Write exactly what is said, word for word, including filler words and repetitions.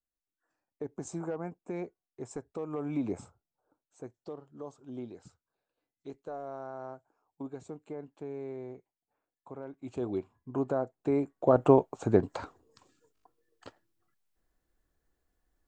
Específicamente el sector Los Liles, sector Los Liles. Esta ubicación queda entre Corral y Chegüín, ruta T cuatrocientos setenta.